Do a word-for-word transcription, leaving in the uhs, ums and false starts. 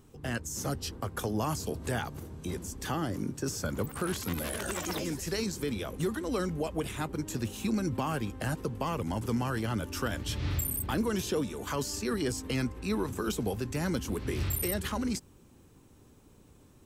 At such a colossal depth, it's time to send a person there. In today's video, you're going to learn what would happen to the human body at the bottom of the Mariana Trench. I'm going to show you how serious and irreversible the damage would be, and how many